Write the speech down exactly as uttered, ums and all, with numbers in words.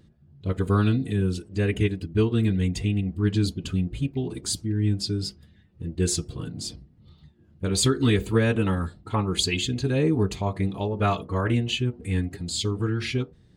Doctor Vernon is dedicated to building and maintaining bridges between people, experiences, and disciplines. That is certainly a thread in our conversation today. We're talking all about guardianship and conservatorship